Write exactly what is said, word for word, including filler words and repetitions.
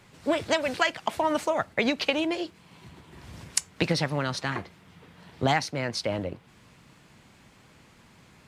Wait, they would like fall on the floor. Are you kidding me? Because everyone else died. Last man standing.